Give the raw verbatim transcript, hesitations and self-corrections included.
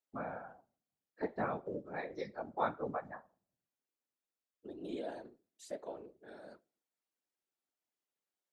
mà thầy Tào cũng phải đến tham quan trong bản nhạc. Mình nghĩ là sẽ còn uh,